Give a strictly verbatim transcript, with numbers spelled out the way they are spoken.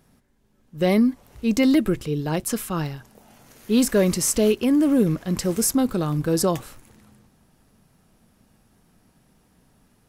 Then he deliberately lights a fire. He's going to stay in the room until the smoke alarm goes off.